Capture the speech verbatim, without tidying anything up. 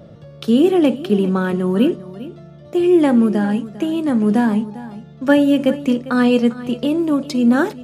കേരളക്കിളിമാനൂരിൽ തെള്ളമുതായി തേനമുതായി വൈയകത്തിൽ ആയിരത്തി എണ്ണൂറ്റി നാല്